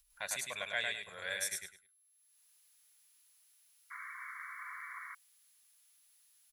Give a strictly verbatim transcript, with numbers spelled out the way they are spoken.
así por la calle, por decir.